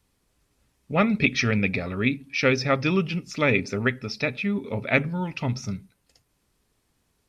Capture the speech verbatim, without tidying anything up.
One picture in the gallery shows how diligent slaves erect the statue of Admiral Thompson.